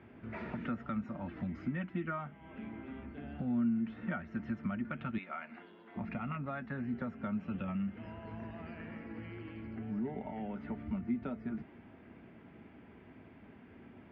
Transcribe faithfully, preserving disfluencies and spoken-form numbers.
ob das Ganze auch funktioniert wieder. Und ja, ich setze jetzt mal die Batterie ein. Auf der anderen Seite sieht das Ganze dann so aus. Ich hoffe, man sieht das jetzt.